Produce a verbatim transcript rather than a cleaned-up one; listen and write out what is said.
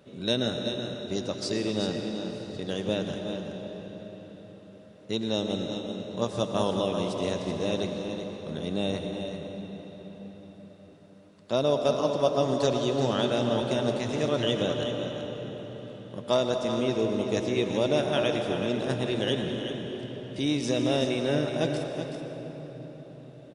لنا في تقصيرنا في العبادة، إلا من وفقه الله الاجتهاد في ذلك والعناية. قال: وقد أطبق مترجموه على أنه كان كثير العبادة. وقال تلميذ ابن كثير: ولا أعرف من أهل العلم في زماننا أكثر